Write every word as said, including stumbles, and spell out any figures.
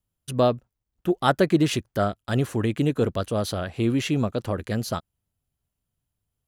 बाब, तूं आतां कितें शिकता आनी फुडें कितें करपाचो आसा हेविशीं म्हाका थोडक्यान सांग.